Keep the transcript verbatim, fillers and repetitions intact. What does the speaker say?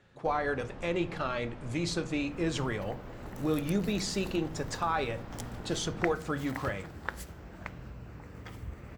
Acquired of any kind vis-a-vis Israel, will you be seeking to tie it to support for Ukraine?